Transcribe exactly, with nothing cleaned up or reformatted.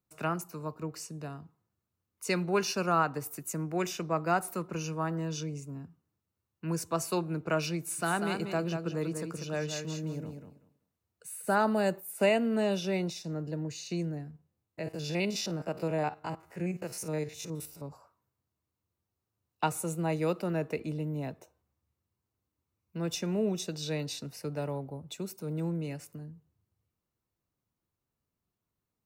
пространство вокруг себя, тем больше радости, тем больше богатства проживания жизни мы способны прожить сами, сами и также, также подарить, подарить окружающему, окружающему миру. миру. Самая ценная женщина для мужчины — это женщина, которая открыта в своих чувствах. Осознает он это или нет. Но чему учат женщин всю дорогу? Чувства неуместны.